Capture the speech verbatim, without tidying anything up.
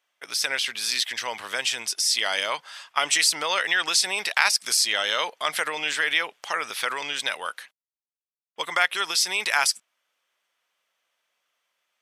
The Centers for Disease Control and Prevention's C I O. I'm Jason Miller, and you're listening to Ask the C I O on Federal News Radio, part of the Federal News Network. Welcome back. You're listening to Ask